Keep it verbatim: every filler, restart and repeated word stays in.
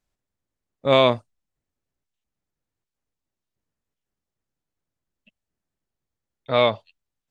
اه. اه.